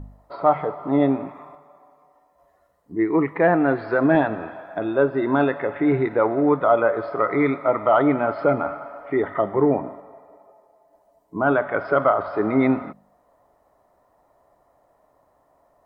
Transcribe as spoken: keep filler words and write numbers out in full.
صح اتنين بيقول كان الزمان الذي ملك فيه داود على إسرائيل أربعين سنة في حبرون، ملك سبع سنين